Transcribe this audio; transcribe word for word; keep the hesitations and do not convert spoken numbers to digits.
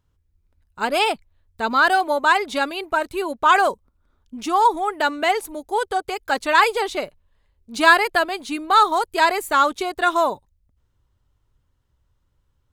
અરે, તમારો મોબાઈલ જમીન પરથી ઉપાડો. જો હું ડમ્બેલ્સ મૂકું તો તે કચડાઈ જશે. જ્યારે તમે જિમમાં હો ત્યારે સાવચેત રહો.